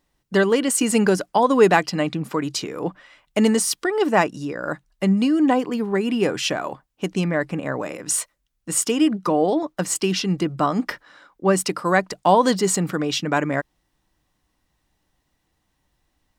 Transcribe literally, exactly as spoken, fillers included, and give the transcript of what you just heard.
Their latest season goes all the way back to nineteen forty-two. And in the spring of that year, a new nightly radio show hit the American airwaves. The stated goal of Station Debunk was to correct all the disinformation about America.